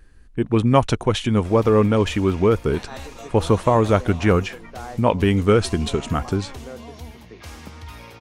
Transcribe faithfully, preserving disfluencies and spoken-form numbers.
It was not a question of whether or no she was worth it, for so far as I could judge, not being versed in such matters.